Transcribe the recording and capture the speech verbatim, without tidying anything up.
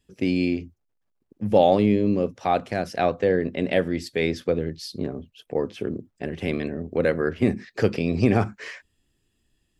the volume of podcasts out there in, in every space, whether it's, you know, sports or entertainment or whatever, you know, cooking, you know,